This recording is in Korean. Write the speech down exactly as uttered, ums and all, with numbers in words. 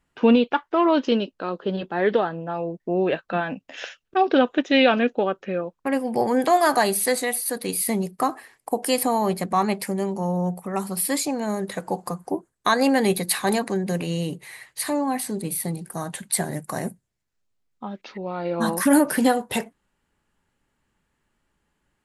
돈이 딱 떨어지니까 괜히 말도 안 나오고 약간 그것도 나쁘지 않을 것 같아요. 그리고 뭐 운동화가 있으실 수도 있으니까 거기서 이제 마음에 드는 거 골라서 쓰시면 될 것 같고 아니면 이제 자녀분들이 사용할 수도 있으니까 좋지 않을까요? 아, 아, 좋아요. 그럼 그냥